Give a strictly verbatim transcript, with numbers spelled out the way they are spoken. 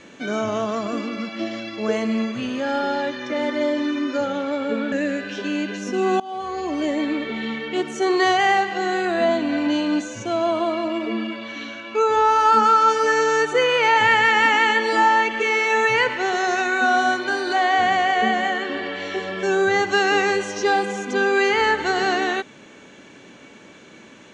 Long when we are dead and gone, it keeps rolling. It's a never-ending song. Roll Louisiana like a river on the land. The river's just a